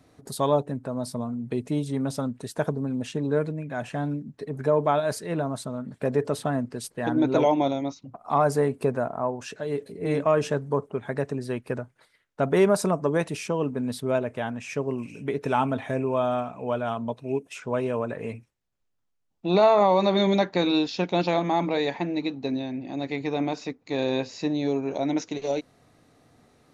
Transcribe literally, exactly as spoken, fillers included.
اتصالات انت مثلا بتيجي مثلا بتستخدم الماشين ليرنينج عشان ت- تجاوب على اسئله مثلا كديتا ساينتست، يعني خدمة لو العملاء مثلا. اه زي كده، او ش... اي اي مم. آي شات بوت والحاجات اللي زي كده. طب ايه مثلا طبيعه الشغل بالنسبه لك؟ يعني الشغل بيئه العمل حلوه ولا مضغوط شويه ولا ايه؟ لا، وانا بيني وبينك الشركة اللي انا شغال معاها مريحني جدا، يعني انا كده كده ماسك سينيور، انا ماسك الاي اي